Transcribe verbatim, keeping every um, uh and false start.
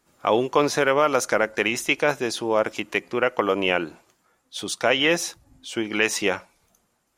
Aún conserva las características de su arquitectura colonial: sus calles, su iglesia.